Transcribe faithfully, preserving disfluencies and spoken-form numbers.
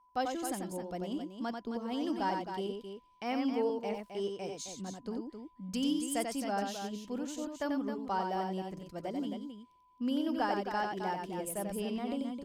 ಪಶುಸಂಗೋಪನೆ ಮತ್ತು ಹೈನುಗಾರಿಕೆ ಎಂಒಎಫ್ಎಎಚ್ ಮತ್ತು ಡಿ ಸಚಿವ ಶ್ರೀ ಪುರುಷೋತ್ತಮ್ ರೂಪಾಲ ನೇತೃತ್ವದಲ್ಲಿ ಮೀನುಗಾರಿಕಾ ಇಲಾಖೆಯ ಸಭೆ ನಡೆಯಿತು.